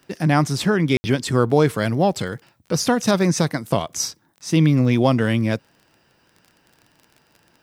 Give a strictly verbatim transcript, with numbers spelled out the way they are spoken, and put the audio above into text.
announces her engagement to her boyfriend, Walter, but starts having second thoughts, seemingly wondering at